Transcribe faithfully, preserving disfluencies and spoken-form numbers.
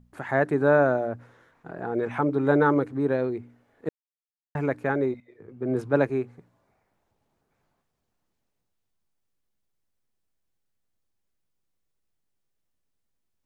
في حياتي ده يعني الحمد لله نعمة كبيرة أوي. أهلك يعني بالنسبة لك إيه؟